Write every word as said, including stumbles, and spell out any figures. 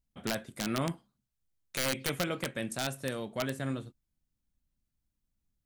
plática, ¿no? ¿Qué, qué fue lo que pensaste o cuáles eran los